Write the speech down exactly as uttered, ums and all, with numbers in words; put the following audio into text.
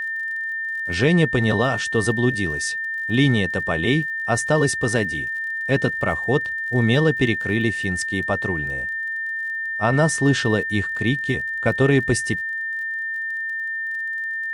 Женя поняла, что заблудилась. Линия тополей осталась позади. Этот проход умело перекрыли финские патрульные. Она слышала их крики, которые постепенно